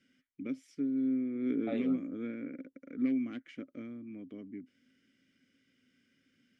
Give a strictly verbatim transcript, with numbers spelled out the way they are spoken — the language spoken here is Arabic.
بس لو أيوه. لو معاك شقة الموضوع بيب